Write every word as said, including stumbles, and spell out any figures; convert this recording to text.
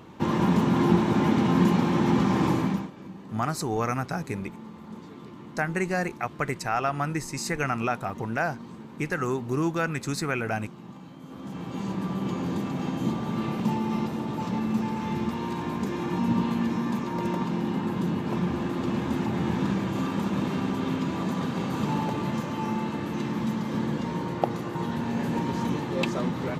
మనసు ఓరన తాకింది. తండ్రి గారి అప్పటి చాలామంది శిష్యగణంలా కాకుండా ఇతడు గురువుగారిని చూసి వెళ్ళడానికి